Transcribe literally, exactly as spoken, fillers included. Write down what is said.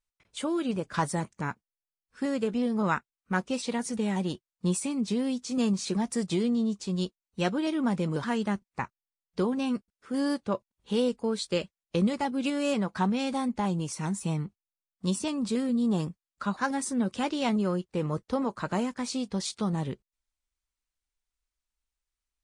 勝利で飾った。フーデビュー後は負け知らずであり、にせんじゅういちねんしがつじゅうににちに敗れるまで無敗だった。同年、フーと並行して エヌダブリューエー の加盟団体に参戦。にせんじゅうにねん、カハガスのキャリアにおいて最も輝かしい年となる。